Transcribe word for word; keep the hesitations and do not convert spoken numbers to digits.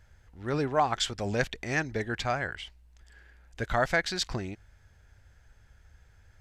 Really rocks with the lift and bigger tires. The Carfax is clean.